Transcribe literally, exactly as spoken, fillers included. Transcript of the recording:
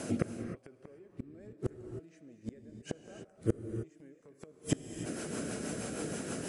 ten projekt. My wybraliśmy jeden przetarg, wybraliśmy konsorcjum